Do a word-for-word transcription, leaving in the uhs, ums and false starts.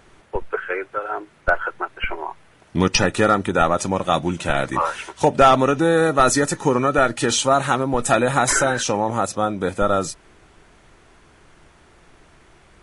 خب به خیر دارم، در خدمت شما. متشکرم که دعوت ما رو قبول کردید. خب در مورد وضعیت کرونا در کشور همه مطلع هستن، شما هم حتما بهتر از